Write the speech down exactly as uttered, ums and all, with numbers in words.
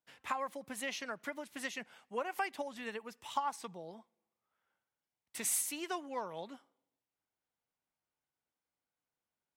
powerful position or privileged position. What if I told you that it was possible to see the world